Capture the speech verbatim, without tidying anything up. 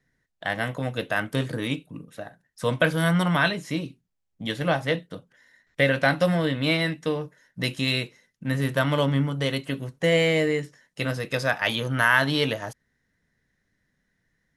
hagan como que tanto el ridículo. O sea, son personas normales, sí, yo se los acepto. Pero tantos movimientos de que necesitamos los mismos derechos que ustedes, que no sé qué, o sea, a ellos nadie les hace.